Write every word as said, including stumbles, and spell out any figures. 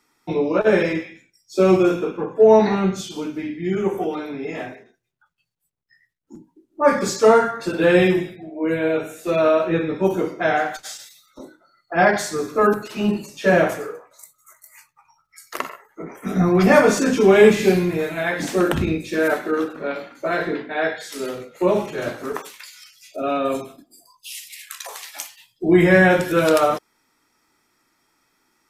the way so that the performance would be beautiful in the end. I'd like to start today with, uh, in the book of Acts, Acts the thirteenth chapter. We have a situation in Acts thirteenth chapter, uh, back in Acts the twelfth chapter. Uh, we had uh,